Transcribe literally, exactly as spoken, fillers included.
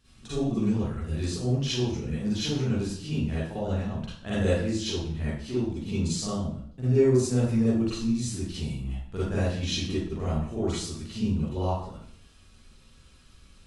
told the miller that his own children and the children of his king had fallen out, and that his children had killed the king's son. And there was nothing that would please the king, but that he should get the brown horse of the king of Lochlin.